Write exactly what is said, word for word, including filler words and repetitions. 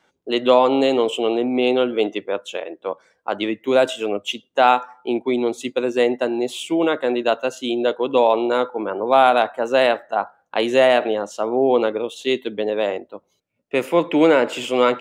le donne non sono nemmeno il venti per cento, addirittura ci sono città in cui non si presenta nessuna candidata sindaco donna, come a Novara, a Caserta, a Isernia, a Savona, a Grosseto e Benevento. Per fortuna ci sono anche